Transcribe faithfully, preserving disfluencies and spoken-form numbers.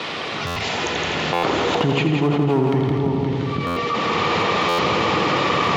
Включить любовь и голуби.